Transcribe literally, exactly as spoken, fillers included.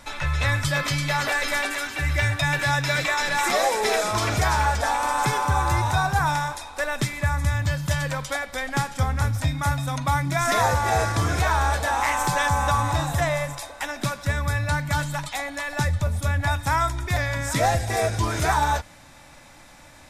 En Sevilla reggae music en la radio y ahora siete pulgadas. Tito Nicolás, te la tiran en estéreo, Pepe, Nacho, Nancy, Manson, Banga. siete pulgadas. Este es donde estés, en el coche o en la casa, en el iPod suena también. siete pulgadas.